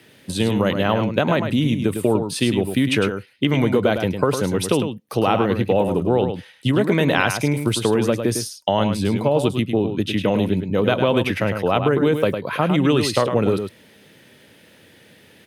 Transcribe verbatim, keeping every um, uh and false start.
Zoom right now, and that might be the foreseeable future. Even when we go back in person, we're still collaborating with people all over the world. Do you recommend asking for stories like this on Zoom calls with people that you don't even know that well, that you're trying to collaborate with? Like, how do you really start one of those